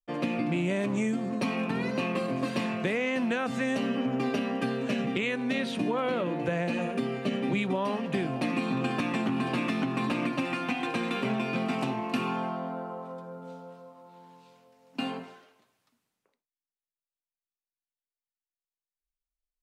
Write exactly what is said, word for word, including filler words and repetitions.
me and you. There's nothing in this world that we won't do.